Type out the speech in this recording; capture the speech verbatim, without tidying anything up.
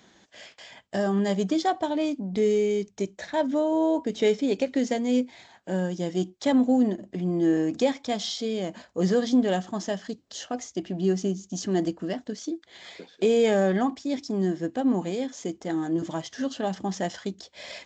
Heu, on avait déjà parlé de tes travaux que tu avais fait il y a quelques années. Heu, il y avait Cameroun, une, heu, guerre cachée, heu, aux origines de la France-Afrique. Je crois que c'était publié aux éditions La Découverte aussi Tout à fait. et heu, L'Empire qui ne veut pas mourir, c'était un ouvrage toujours sur la France-Afrique.